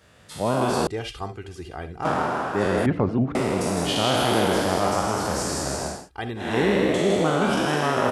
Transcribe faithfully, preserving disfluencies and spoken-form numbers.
Der strampelte sich einen ab, während wir versuchten, uns in den Stahlfedern des Fahrrades festzuhalten. Einen Helm trug man nicht einmal